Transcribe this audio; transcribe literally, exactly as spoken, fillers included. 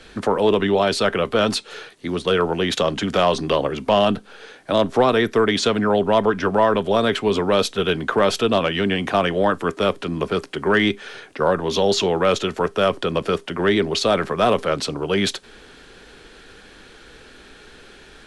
for O W I second offense. He was later released on two thousand dollars bond. And on Friday, thirty-seven-year-old Robert Gerard of Lenox was arrested in Creston on a Union County warrant for theft in the fifth degree. Gerard was also arrested for theft in the fifth degree and was cited for that offense and released.